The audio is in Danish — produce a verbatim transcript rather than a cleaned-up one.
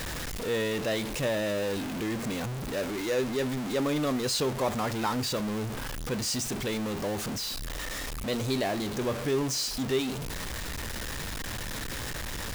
øh, der ikke kan løbe mere. Jeg, jeg, jeg, jeg må indrømme, jeg så godt nok langsom ud på det sidste play mod Dolphins. Men helt ærligt, det var Bills idé.